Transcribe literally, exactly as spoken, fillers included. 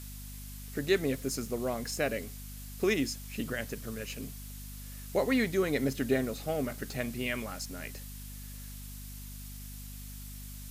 Forgive me if this is the wrong setting. Please, she granted permission. What were you doing at Mister Daniels' home after ten p m last night?